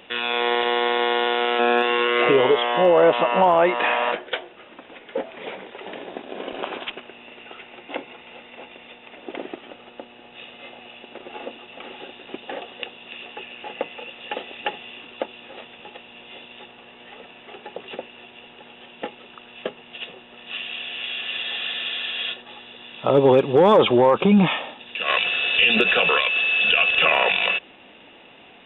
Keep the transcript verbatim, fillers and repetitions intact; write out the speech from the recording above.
Kill this fluorescent light. Oh, well, it was working. In the cover-up dot com.